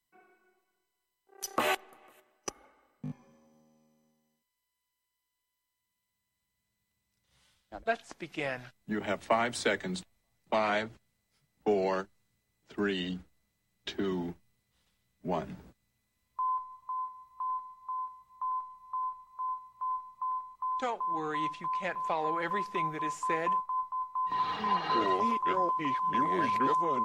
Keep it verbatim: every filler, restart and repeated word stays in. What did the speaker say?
Now let's begin. You have five seconds. Five, four, three, two, one. Don't worry if you can't follow everything that is said.